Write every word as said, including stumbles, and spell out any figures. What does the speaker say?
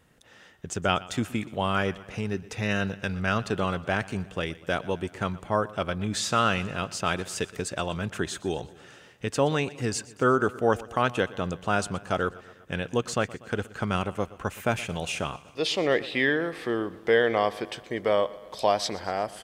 It's about two feet wide, painted tan, and mounted on a backing plate that will become part of a new sign outside of Sitka's elementary school. It's only his third or fourth project on the plasma cutter, and it looks like it could have come out of a professional shop. This one right here, for Baranoff, it took me about a class and a half.